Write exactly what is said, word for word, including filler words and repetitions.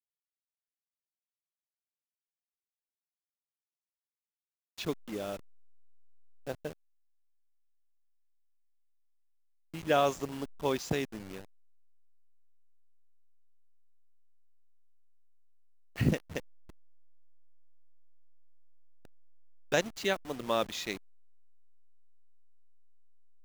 Çok iyi abi. Bir lazımlık koysaydın ya. Ben hiç yapmadım abi şey.